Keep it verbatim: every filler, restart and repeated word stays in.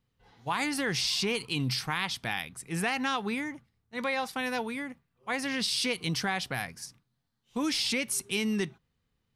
Why is there shit in trash bags? Is that not weird? Anybody else finding that weird? Why is there just shit in trash bags? Who shits in the